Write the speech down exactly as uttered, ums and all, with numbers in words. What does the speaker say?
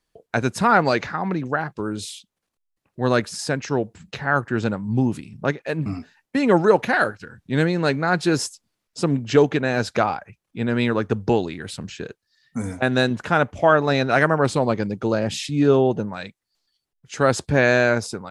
at the time, like how many rappers were like central characters in a movie, like, and mm. being a real character, you know what I mean? Like not just some joking ass guy, you know what I mean? Or like the bully or some shit. Yeah. And then kind of parlaying. Like I remember I saw him like in The Glass Shield and like Trespass and